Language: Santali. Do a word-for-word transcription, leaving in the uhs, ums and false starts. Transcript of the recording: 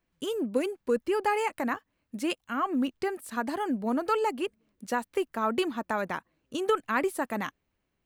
ᱤᱧ ᱵᱟᱹᱧ ᱯᱟᱹᱛᱭᱟᱹᱣ ᱫᱟᱲᱮᱭᱟᱜ ᱠᱟᱱᱟ ᱡᱮ ᱟᱢ ᱢᱤᱫᱴᱟᱝ ᱥᱟᱫᱷᱟᱨᱚᱱ ᱵᱚᱱᱚᱫᱚᱞ ᱞᱟᱹᱜᱤᱫ ᱡᱟᱹᱥᱛᱤ ᱠᱟᱹᱣᱰᱤᱢ ᱦᱟᱛᱟᱣ ᱮᱫᱟ ᱾ ᱤᱧ ᱫᱩᱧ ᱟᱹᱲᱤᱥ ᱟᱠᱟᱱᱟ ᱾